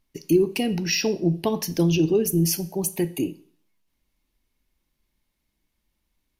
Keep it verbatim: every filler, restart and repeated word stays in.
et aucun bouchon ou pente dangereuse ne sont constatés.